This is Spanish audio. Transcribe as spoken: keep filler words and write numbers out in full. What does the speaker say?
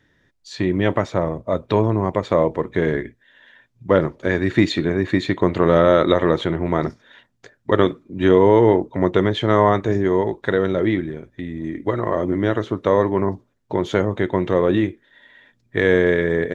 Sí, me ha pasado, a todos nos ha pasado porque, bueno, es difícil, es difícil controlar las relaciones humanas. Bueno, yo, como te he mencionado antes, yo creo en la Biblia y, bueno, a mí me han resultado algunos consejos que he encontrado allí. Eh,